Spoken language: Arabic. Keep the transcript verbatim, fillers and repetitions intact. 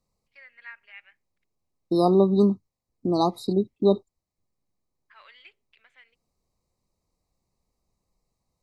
كده نلعب لعبة. يلا بينا نلعب شليك، يلا. هقولك مثلا